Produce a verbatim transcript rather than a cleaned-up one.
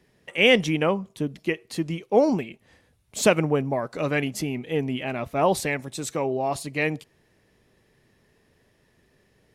and Geno to get to the only seven-win mark of any team in the N F L. San Francisco lost again.